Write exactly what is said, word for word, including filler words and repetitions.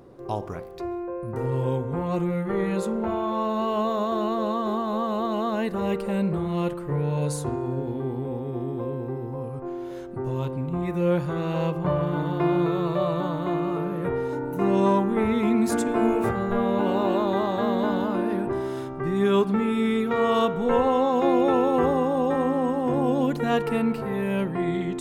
Albrecht. The water is wide, I cannot cross o'er, but neither have I the wings to fly. Build me a boat that can carry